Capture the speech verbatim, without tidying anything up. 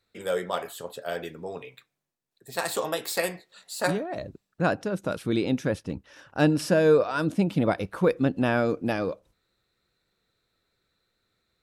even though he might have shot it early in the morning. Does that sort of make sense? So, yeah, that does. That's really interesting. And so I'm thinking about equipment now. Now,